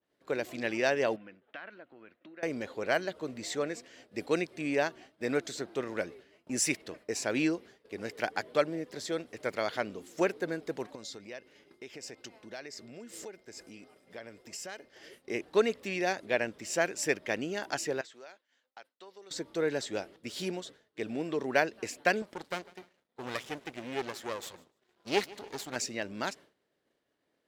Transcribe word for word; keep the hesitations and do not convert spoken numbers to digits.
con la finalidad de aumentar la cobertura y mejorar las condiciones de conectividad de nuestro sector rural. Insisto, es sabido que nuestra actual administración está trabajando fuertemente por consolidar ejes estructurales muy fuertes y garantizar eh, conectividad, garantizar cercanía hacia la ciudad a todos los sectores de la ciudad. Dijimos que el mundo rural es tan importante como la gente que vive en la ciudad de Osorno. Y esto es una señal más